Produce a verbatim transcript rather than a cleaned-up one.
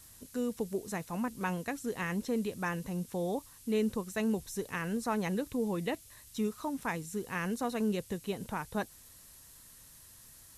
cư phục vụ giải phóng mặt bằng các dự án trên địa bàn thành phố nên thuộc danh mục dự án do nhà nước thu hồi đất, chứ không phải dự án do doanh nghiệp thực hiện thỏa thuận.